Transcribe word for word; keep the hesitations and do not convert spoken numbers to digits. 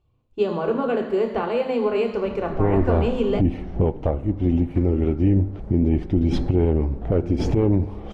என் மருமகளுக்கு தலையணை உரைய துவைக்கிற பழக்கமே இல்லை.